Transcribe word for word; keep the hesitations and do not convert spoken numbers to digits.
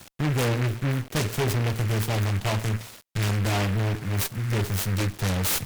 we go, we, we take a closer look at this as I'm talking, and uh, we'll, we'll go through some details.